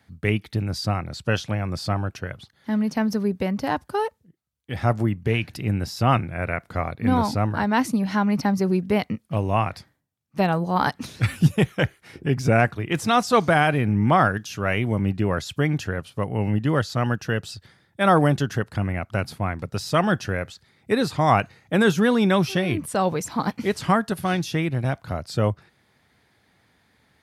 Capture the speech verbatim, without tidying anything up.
baked in the sun, especially on the summer trips. How many times have we been to Epcot? Have we baked in the sun at Epcot in no, the summer? I'm asking you, how many times have we been? A lot. Then a lot. Yeah, exactly. It's not so bad in March, right, when we do our spring trips, but when we do our summer trips and our winter trip coming up, that's fine. But the summer trips, it is hot, and there's really no shade. It's always hot. It's hard to find shade at Epcot. So